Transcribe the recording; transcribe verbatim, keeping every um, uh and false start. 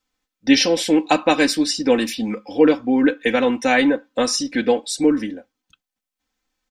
Des chansons apparaissent aussi dans les films Rollerball et Valentine ainsi que dans Smallville.